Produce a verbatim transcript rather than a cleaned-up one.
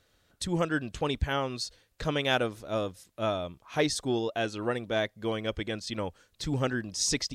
two hundred twenty pounds coming out of, of um, high school as a running back going up against, you know, two hundred sixty